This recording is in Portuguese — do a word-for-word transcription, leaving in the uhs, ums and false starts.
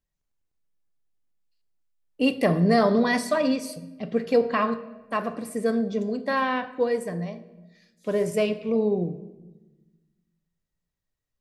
Então, não, não é só isso. É porque o carro estava precisando de muita coisa, né? Por exemplo,